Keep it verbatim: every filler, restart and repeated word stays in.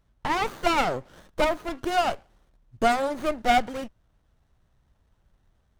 Also, don't forget, Bones and Bubbly